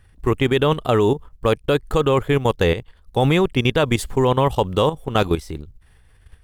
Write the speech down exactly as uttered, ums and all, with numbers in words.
প্ৰতিবেদন আৰু প্ৰত্যক্ষদৰ্শীৰ মতে কমেও তিনিটা বিস্ফোৰণৰ শব্দ শুনা গৈছিল।